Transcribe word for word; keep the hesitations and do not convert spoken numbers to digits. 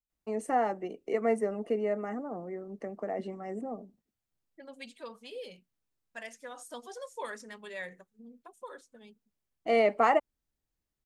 sabe? Eu, mas eu não queria mais, não. Eu não tenho coragem mais, não. E no vídeo que eu vi, parece que elas estão fazendo força, né, mulher? Tá fazendo muita força também. É, parece.